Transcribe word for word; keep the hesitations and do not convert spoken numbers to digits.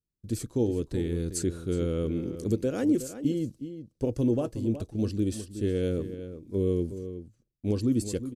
ідентифіковувати цих ветеранів і пропонувати їм таку можливість, можливість як